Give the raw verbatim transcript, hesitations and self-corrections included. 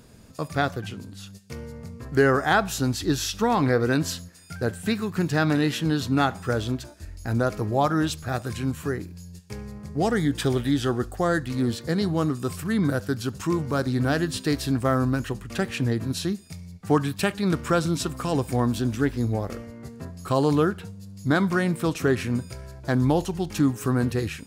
of pathogens. Their absence is strong evidence that fecal contamination is not present and that the water is pathogen-free. Water utilities are required to use any one of the three methods approved by the United States Environmental Protection Agency for detecting the presence of coliforms in drinking water: ColAlert, membrane filtration, and multiple tube fermentation.